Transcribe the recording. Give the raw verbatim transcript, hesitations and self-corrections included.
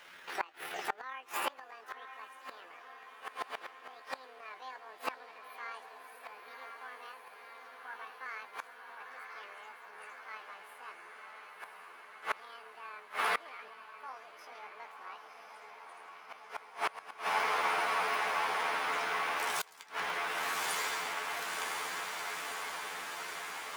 But it's a large single-lens reflex camera. They came uh, available in several different sizes, uh, medium format, four by five, like this camera is, and then five by seven. And, um, you know, I'll fold it and show you what it looks like.